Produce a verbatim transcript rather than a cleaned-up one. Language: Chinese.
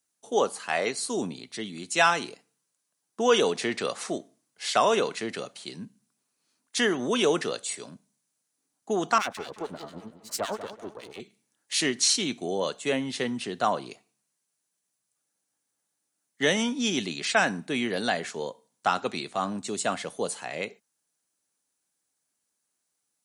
或财粟米之于家也，多有之者富，少有之者贫，至无有者穷。故大者不能，小者不为，是弃国捐身之道也。仁义礼善对于人来说，打个比方，就像是货财。